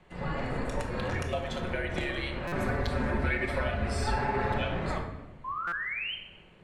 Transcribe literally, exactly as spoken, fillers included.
We love each other very dearly. Very good friends.